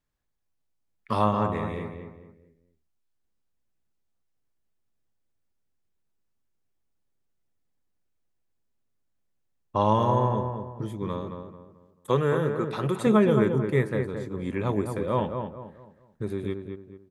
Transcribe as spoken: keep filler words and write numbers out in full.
아, 네네. 아, 그러시구나. 저는 그 반도체 관련 외국계 회사에서 지금 일을 하고 있어요. 그래서 이제